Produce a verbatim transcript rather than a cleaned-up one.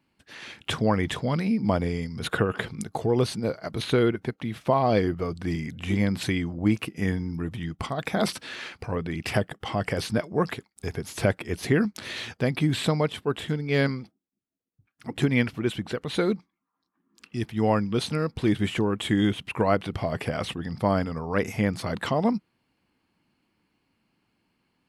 twenty twenty. My name is Kirk Corliss, in episode fifty-five of the G N C Week in Review podcast, part of the Tech Podcast Network. If it's tech, it's here. Thank you so much for tuning in, tuning in for this week's episode. If you are a listener, please be sure to subscribe to the podcast, where you can find on the right-hand side column